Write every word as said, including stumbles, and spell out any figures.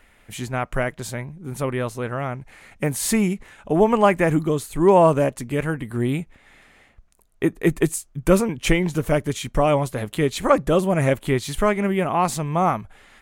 if she's not practicing, then somebody else later on. And C, a woman like that who goes through all that to get her degree, it, it, it's, it doesn't change the fact that she probably wants to have kids. She probably does want to have kids. She's probably going to be an awesome mom.